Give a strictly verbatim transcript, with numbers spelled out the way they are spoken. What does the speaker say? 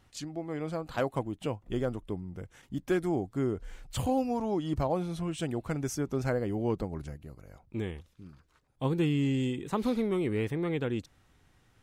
진보명 이런 사람 다 욕하고 있죠. 얘기한 적도 없는데 이때도 그 처음으로 이 박원순 서울시장 욕하는 데 쓰였던 사례가 요거였던 걸로 제가 기억을 해요. 네. 음. 아 근데 이 삼성생명이 왜 생명의 달이